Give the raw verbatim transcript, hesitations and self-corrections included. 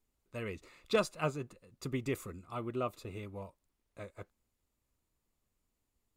There is. Just as a, to be different, I would love to hear what a, a